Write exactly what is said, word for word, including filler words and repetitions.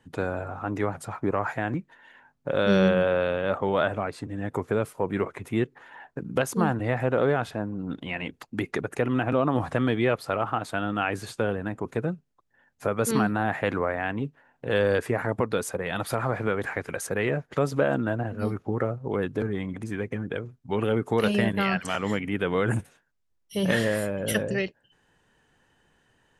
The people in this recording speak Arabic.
آه، عندي واحد صاحبي راح يعني. امم. آه، هو اهله عايشين هناك وكده، فهو بيروح كتير. بسمع ان هي حلوه قوي، عشان يعني بيك- بتكلم انها حلوه، انا مهتم بيها بصراحه عشان انا عايز اشتغل هناك وكده. فبسمع امم. انها حلوه يعني. آه، فيها حاجات برضه اثريه، انا بصراحه بحب قوي الحاجات الاثريه، بلس بقى ان انا غاوي كوره، والدوري الانجليزي ده جامد قوي، بقول غاوي كوره ايوه تاني طبعا. يعني معلومه جديده بقول. ايوه. خدت آه، بالي.